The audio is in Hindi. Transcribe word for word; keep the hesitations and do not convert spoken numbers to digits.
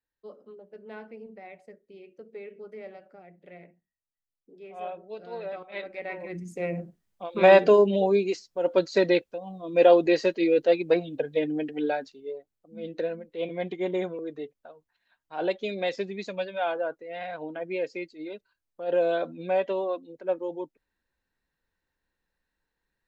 वो मतलब ना कहीं बैठ सकती है, एक तो पेड़ पौधे अलग काट रहे हैं, ये आ, सब वो तो है। टावर मैं वगैरह की देखो, वजह से। आ, मैं हम्म। तो मूवी इस पर्पज से देखता हूँ, मेरा उद्देश्य तो ये होता है कि भाई इंटरटेनमेंट मिलना चाहिए। अब मैं इंटरटेनमेंट के लिए मूवी देखता हूँ। हालांकि मैसेज भी समझ में आ जाते हैं, होना भी ऐसे ही चाहिए। पर आ, मैं तो मतलब रोबोट